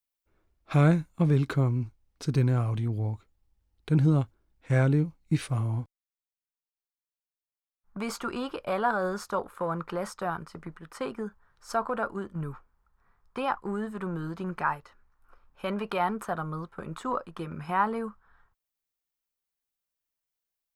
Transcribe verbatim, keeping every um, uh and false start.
Hej og velkommen til denne audiowalk. Den hedder Herlev i farver. Hvis du ikke allerede står foran glasdøren til biblioteket, så gå derud nu. Derude vil du møde din guide. Han vil gerne tage dig med på en tur igennem Herlev.